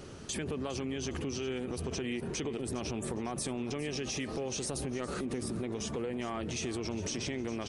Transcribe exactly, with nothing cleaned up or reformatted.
Święto dla żołnierzy, którzy rozpoczęli przygodę z naszą formacją. Żołnierze ci po szesnastu dniach intensywnego szkolenia dzisiaj złożą przysięgę na